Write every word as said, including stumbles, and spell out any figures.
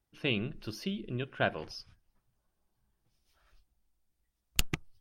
thing to see in your travels.